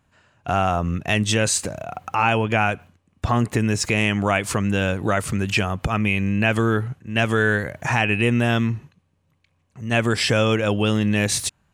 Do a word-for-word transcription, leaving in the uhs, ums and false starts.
Um, and just uh, Iowa got punked in this game right from the right from the jump. I mean, never never had it in them. Never showed a willingness